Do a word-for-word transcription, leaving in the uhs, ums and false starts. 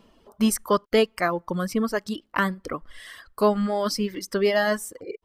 discoteca o como decimos aquí, antro, como si estuvieras